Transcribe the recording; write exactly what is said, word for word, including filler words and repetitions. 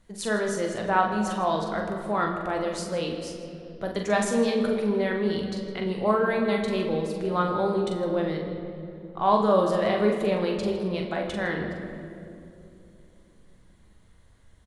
Services about these halls are performed by their slaves, but the dressing and cooking their meat and the ordering their tables belong only to the women, all those of every family taking it by turn.